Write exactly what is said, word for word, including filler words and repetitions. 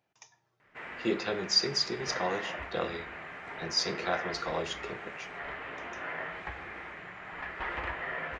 He attended Saint Stephen's College, Delhi and Saint Catherine's College, Cambridge.